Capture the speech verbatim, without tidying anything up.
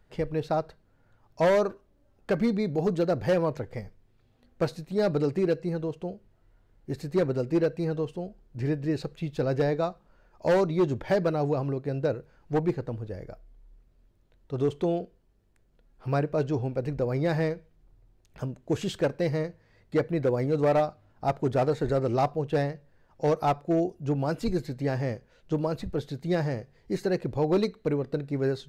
रखें अपने साथ और कभी भी बहुत ज़्यादा भय मत रखें। परिस्थितियाँ बदलती रहती हैं दोस्तों, स्थितियाँ बदलती रहती हैं दोस्तों, धीरे धीरे सब चीज़ चला जाएगा और ये जो भय बना हुआ हम लोग के अंदर वो भी ख़त्म हो जाएगा। तो दोस्तों हमारे पास जो होम्योपैथिक दवाइयाँ हैं, हम कोशिश करते हैं कि अपनी दवाइयों द्वारा आपको ज़्यादा से ज़्यादा लाभ पहुँचाएँ और आपको जो मानसिक स्थितियाँ हैं, जो मानसिक परिस्थितियाँ हैं, इस तरह के भौगोलिक परिवर्तन की वजह से